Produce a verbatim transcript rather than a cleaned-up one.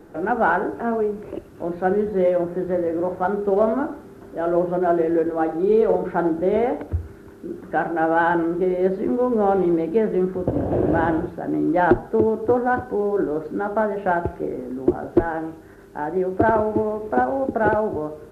Carnaval. Ah oui. On s'amusait, on faisait des gros fantômes, et alors on allait le noyer, on chantait. Carnaval che si ingongonime, che si infuttiman, s'aniglia tutto l'apollo, snappa le sciacche, l'uasan, adiu praugo, praugo, praugo.